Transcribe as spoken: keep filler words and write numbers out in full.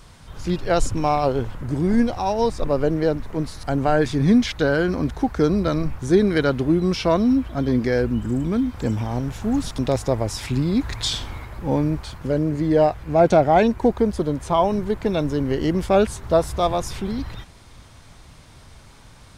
Sieht erstmal grün aus, aber wenn wir uns ein Weilchen hinstellen und gucken, dann sehen wir da drüben schon an den gelben Blumen, dem Hahnenfuß, und dass da was fliegt. Und wenn wir weiter reingucken zu den Zaunwicken, dann sehen wir ebenfalls, dass da was fliegt.